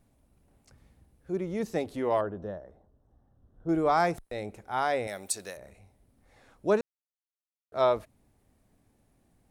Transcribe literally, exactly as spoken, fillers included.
Who do you think you are today? Who do I think I am today? What is of